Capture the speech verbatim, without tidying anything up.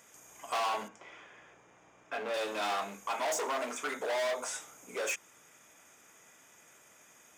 Um, and then um, I'm also running three blogs. You guys